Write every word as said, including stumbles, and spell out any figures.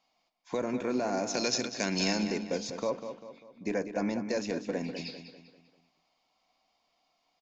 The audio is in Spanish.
Fueron trasladadas a la cercanía de Pskov, directamente hacia el frente.